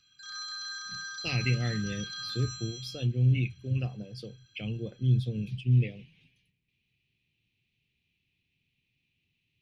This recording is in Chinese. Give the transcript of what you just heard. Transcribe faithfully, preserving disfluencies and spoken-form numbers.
大定二年，随仆散忠义攻打南宋，掌管运送军粮。